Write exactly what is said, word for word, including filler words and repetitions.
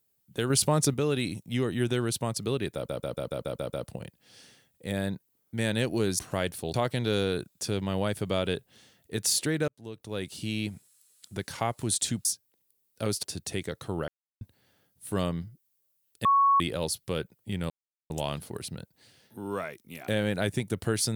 their responsibility. You're you're their responsibility at that that that that that that, that, that point. And man, it was prideful. Talking to to my wife about it, it straight up looked like he, the cop was too. I was to take a correction from anybody else, but you know, law enforcement. Right. Yeah. I mean, I think the person